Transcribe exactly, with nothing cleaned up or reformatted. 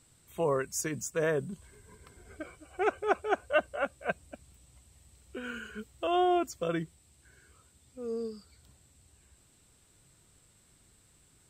for it since then. Oh, it's funny. Oh.